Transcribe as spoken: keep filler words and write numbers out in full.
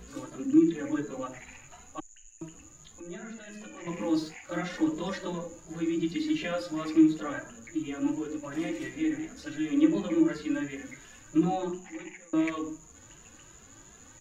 Вот, Дмитрий Лыкова. У меня рождается такой вопрос. Хорошо, то, что вы видите сейчас, вас не устраивает. И я могу это понять, я верю. Я, к сожалению, не был давно в России, но верю. Но вы, э,